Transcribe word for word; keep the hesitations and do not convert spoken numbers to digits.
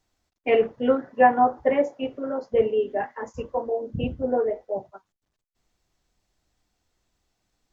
El club ganó tres títulos de liga, así como un título de copa.